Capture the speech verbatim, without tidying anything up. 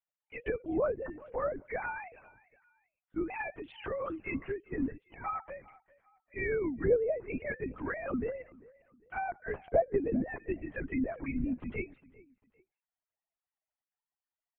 If it wasn't for a guy who has a strong interest in this topic, who really, I think, has a grounded uh, perspective, and message is something that we need to take